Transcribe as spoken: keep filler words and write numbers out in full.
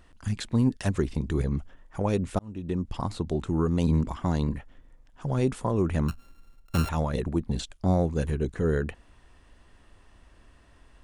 I explained everything to him, how I had found it impossible to remain behind, how I had followed him, and how I had witnessed all that had occurred.